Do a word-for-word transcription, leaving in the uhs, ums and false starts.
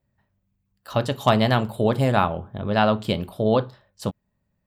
เขาจะคอยแนะนำโค้ดให้เราเวลาเราเขียนโค้ด